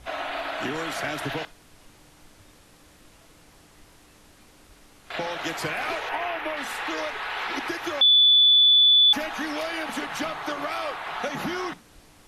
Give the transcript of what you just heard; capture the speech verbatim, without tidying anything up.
Ewers has the ball. Ball gets it out. Almost threw it. He did throw. Gentry Williams who jumped the route. A huge